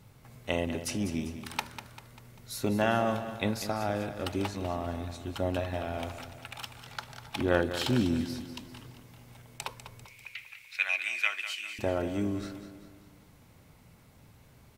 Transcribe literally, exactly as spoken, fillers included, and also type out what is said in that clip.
and the T V. So now inside of these lines, you're going to have your keys. So now these are the keys that are used